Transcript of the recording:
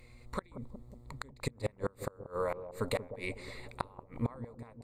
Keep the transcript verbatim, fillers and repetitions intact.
pretty good contender for uh, for Gabby. Um, Mario got